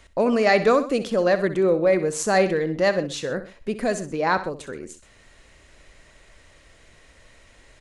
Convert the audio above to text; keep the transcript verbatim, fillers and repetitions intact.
Only I don't think he'll ever do away with cider in Devonshire because of the apple trees.